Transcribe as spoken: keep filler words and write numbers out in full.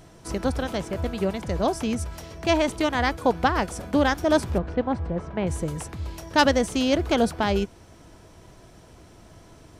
doscientos treinta y siete millones de dosis que gestionará COVAX durante los próximos tres meses. Cabe decir que los países